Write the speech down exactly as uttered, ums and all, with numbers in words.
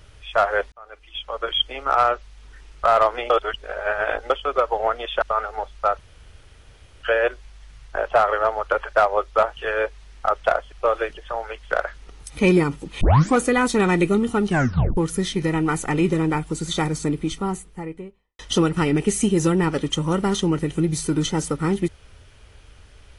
شهرستان پیشوا داشتیم از برنامه انتخاب شد و به عنوان شهرستان مستقل تقریبا مدت دوازده که از تأسیس سال کسمون میگذره. خیلی هم خوب. فاصله از شنوندگان میخوام که پرسشی دارن، مسئله‌ای دارن در خصوص شهرستان پیشوا از طریق شماره پیامک سی هزار و نود و چهار و شماره تلفنی بیست و دو شصت و پنج